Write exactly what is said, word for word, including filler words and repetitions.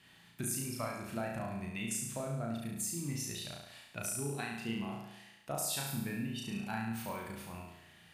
beziehungsweise vielleicht auch in den nächsten Folgen, weil ich bin ziemlich sicher, dass so ein Thema, das schaffen wir nicht in einer Folge von